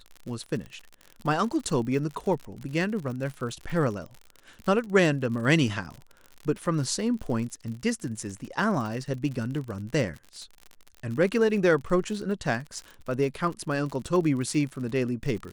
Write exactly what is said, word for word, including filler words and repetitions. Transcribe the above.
was finished, my Uncle Toby and the corporal began to run their first parallel, not at random or anyhow, but from the same points and distances the Allies had begun to run theirs, and regulating their approaches and attacks by the accounts my Uncle Toby received from the daily papers.